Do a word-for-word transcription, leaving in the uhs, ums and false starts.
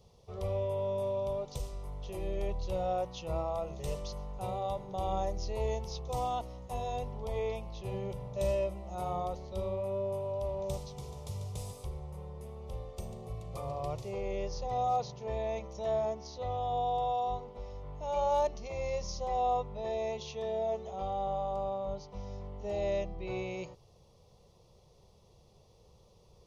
Lord, to touch our lips, our minds inspire, and wing to heaven our thoughts. God is our strength and song, and His salvation ours. Then be